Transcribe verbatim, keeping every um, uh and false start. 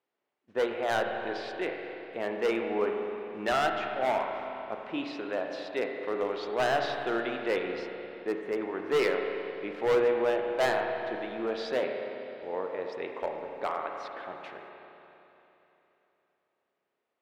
they had this stick, and they would notch off a piece of that stick for those last thirty days that they were there before they went back to the U S A, or as they called it, God's country.